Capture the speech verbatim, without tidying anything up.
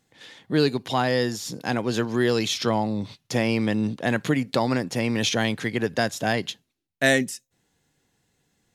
really good players, and it was a really strong team and, and a pretty dominant team in Australian cricket at that stage. And